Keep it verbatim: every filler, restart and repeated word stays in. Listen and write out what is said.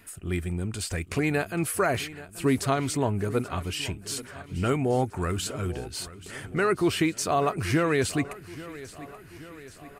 leaving them to stay cleaner and fresh three times longer than other sheets. No more gross odors. Miracle sheets are luxuriously